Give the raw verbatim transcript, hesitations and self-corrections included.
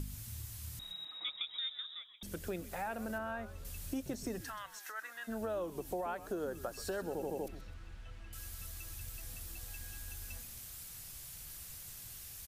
Between Adam and I, he could see the Tom strutting in the road before I could by several.